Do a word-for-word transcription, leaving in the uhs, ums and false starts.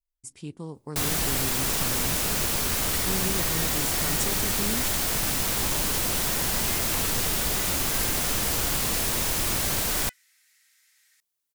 people or local movies time. Were you at one of these concert bookings?